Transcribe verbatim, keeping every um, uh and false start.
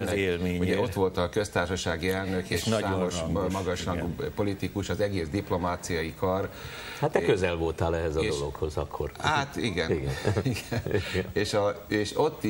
az élmény. Ugye ott volt a köztársasági elnök és, és számos magasrangú politikus, az egész diplomáciai kar. Hát te közel voltál ehhez a és, dologhoz akkor. Hát igen. igen. igen. igen. És, a, és ott